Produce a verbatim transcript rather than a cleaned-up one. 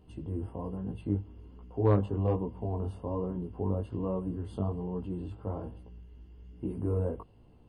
that you do, Father, and that you pour out your love upon us, Father, and you poured out your love of your Son, the Lord Jesus Christ. You go that